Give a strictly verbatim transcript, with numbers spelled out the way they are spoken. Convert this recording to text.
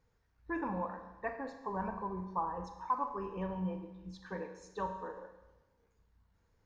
Furthermore, Becker's polemical replies probably alienated his critics still further.